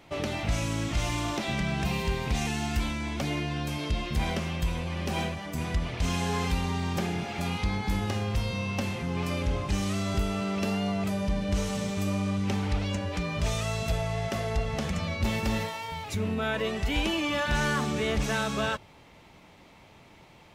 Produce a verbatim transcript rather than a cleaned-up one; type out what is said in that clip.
Cuma dengan dia beta bah